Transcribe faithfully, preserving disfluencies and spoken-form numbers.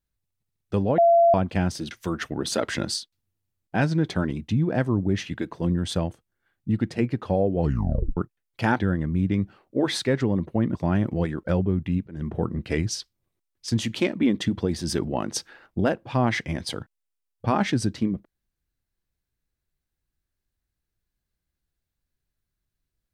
The Lawyer Podcast is Virtual Receptionist. As an attorney, do you ever wish you could clone yourself? You could take a call while you're at work, cap during a meeting, or schedule an appointment with a client while you're elbow deep in an important case. Since you can't be in two places at once, let Posh answer. Posh is a team of